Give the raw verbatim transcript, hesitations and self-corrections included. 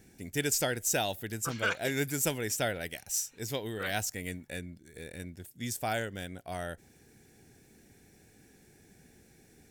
Did it start itself, or did somebody right. did somebody start it? I guess is what we were right. asking. And and and these firemen are